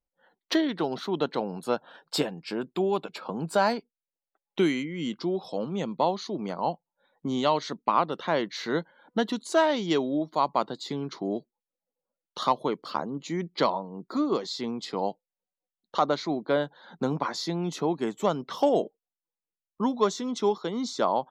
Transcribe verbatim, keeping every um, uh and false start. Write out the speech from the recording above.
这种树的种子简直多得成灾。对于一株红面包树苗，你要是拔得太迟，那就再也无法把它清除。它会盘踞整个星球，它的树根能把星球给钻透。如果星球很小，